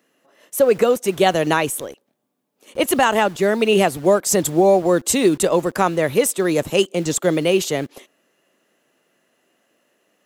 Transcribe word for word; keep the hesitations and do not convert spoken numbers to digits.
So it goes together nicely. It's about how Germany has worked since World War Two to overcome their history of hate and discrimination